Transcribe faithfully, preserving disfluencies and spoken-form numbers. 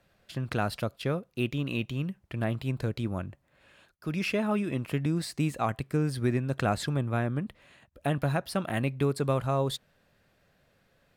class structure eighteen eighteen to nineteen thirty-one. Could you share how you introduce these articles within the classroom environment and perhaps some anecdotes about how